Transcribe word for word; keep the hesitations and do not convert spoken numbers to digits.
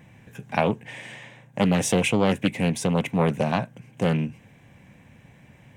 out, and my social life became so much more that than